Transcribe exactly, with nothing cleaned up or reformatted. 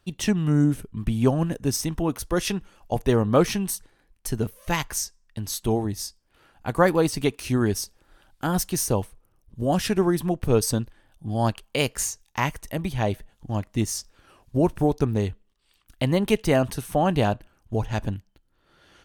need to move beyond the simple expression of their emotions to the facts and stories. A great way is to get curious. Ask yourself, why should a reasonable person like X act and behave like this? What brought them there? And then get down to find out what happened.